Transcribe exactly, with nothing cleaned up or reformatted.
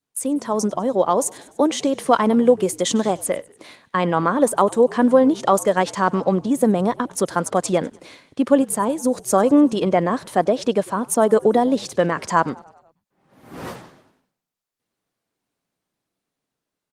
zehntausend Euro aus und steht vor einem logistischen Rätsel. Ein normales Auto kann wohl nicht ausgereicht haben, um diese Menge abzutransportieren. Die Polizei sucht Zeugen, die in der Nacht verdächtige Fahrzeuge oder Licht bemerkt haben.